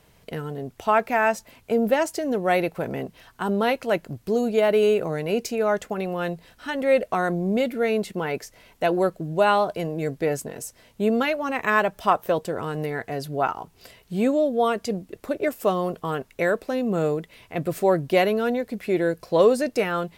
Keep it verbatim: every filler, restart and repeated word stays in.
on a podcast, invest in the right equipment. A mic like Blue Yeti or an A T R twenty-one hundred are mid-range mics that work well in your business. You might want to add a pop filter on there as well. You will want to put your phone on airplane mode, and before getting on your computer, close it down